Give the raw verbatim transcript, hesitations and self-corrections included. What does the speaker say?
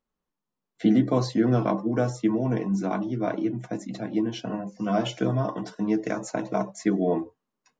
Filippos jüngerer Bruder Simone Inzaghi war ebenfalls italienischer Nationalstürmer und trainiert derzeit Lazio Rom.